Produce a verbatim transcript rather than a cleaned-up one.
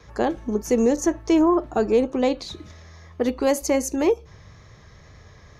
कर मुझसे मिल सकते हो। अगेन पोलाइट रिक्वेस्ट है इसमें।